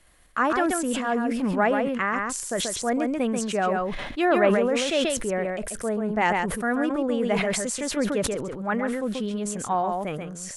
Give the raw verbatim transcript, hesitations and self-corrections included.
I don't, I don't see how, how you can write and act such splendid things, Joe. You're a regular Shakespeare, exclaimed Beth, who firmly believed that her sisters were gifted with wonderful genius in all things.